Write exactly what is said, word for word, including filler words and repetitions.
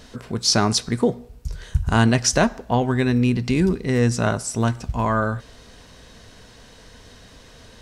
which sounds pretty cool. Uh, next step, all we're going to need to do is uh, select our